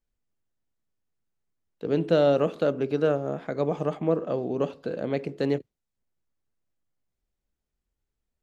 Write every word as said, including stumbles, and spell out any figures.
طب انت رحت قبل كده حاجة بحر احمر او رحت اماكن تانية؟